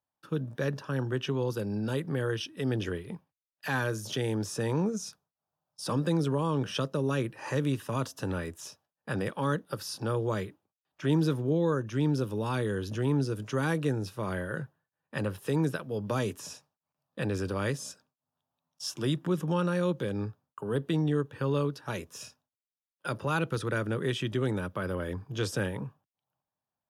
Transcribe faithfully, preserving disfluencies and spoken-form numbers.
childhood bedtime rituals and nightmarish imagery. As James sings, "Something's wrong, shut the light, heavy thoughts tonight, and they aren't of Snow White. Dreams of war, dreams of liars, dreams of dragon's fire, and of things that will bite." And his advice? "Sleep with one eye open, gripping your pillow tight." A platypus would have no issue doing that, by the way, just saying.